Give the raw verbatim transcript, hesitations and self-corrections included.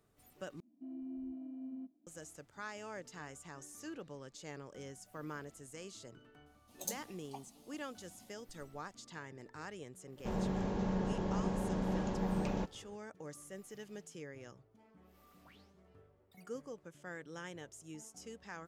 but tells us to prioritize how suitable a channel is for monetization. That means we don't just filter watch time and audience engagement, we also filter for mature or sensitive material. Google Preferred lineups use two powerful